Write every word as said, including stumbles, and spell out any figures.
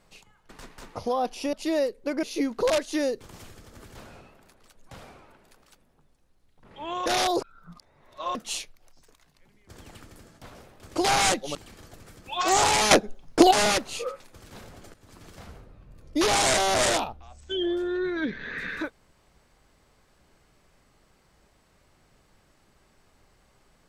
Clutch it, shit! They're gonna shoot, clutch it! Oh. No! Clutch! Clutch! Oh ah! Clutch! Yeah!